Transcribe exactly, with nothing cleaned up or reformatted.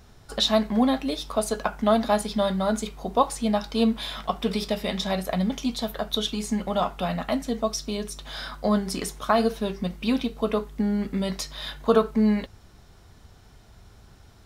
Erscheint monatlich, kostet ab neununddreißig neunundneunzig pro Box, je nachdem, ob du dich dafür entscheidest, eine Mitgliedschaft abzuschließen oder ob du eine Einzelbox wählst. Und sie ist prall gefüllt mit Beauty-Produkten, mit Produkten